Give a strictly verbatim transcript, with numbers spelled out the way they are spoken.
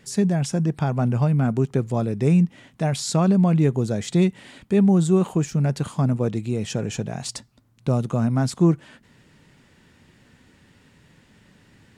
سه درصد پرونده‌های مربوط به والدین در سال مالی گذشته به موضوع خشونت خانوادگی اشاره شده است. دادگاه مذکور